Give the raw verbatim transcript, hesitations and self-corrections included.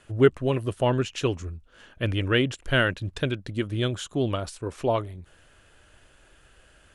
whipped one of the farmer's children, and the enraged parent intended to give the young schoolmaster a flogging.